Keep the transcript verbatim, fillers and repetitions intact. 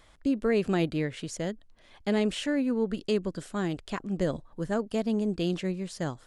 "Be brave, my dear," she said, "and I'm sure you will be able to find Cap'n Bill without getting in danger yourself."